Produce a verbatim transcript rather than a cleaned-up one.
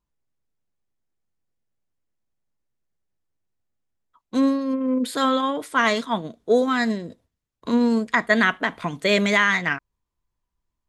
อืมโซโล่ไฟท์ของอ้วนอืมอาจจะนับแบบของเจไม่ได้นะ